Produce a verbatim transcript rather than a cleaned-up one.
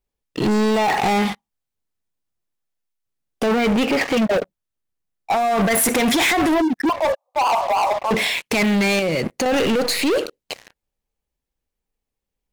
لا. طب هديك اختيار. اه بس كان في حد هو اللي كتب على طول، كان آه، طارق لطفي